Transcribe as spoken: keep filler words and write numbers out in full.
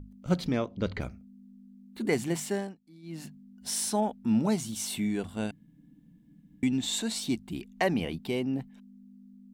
hotmail dot com. Today's lesson is sans moisissure. Une société américaine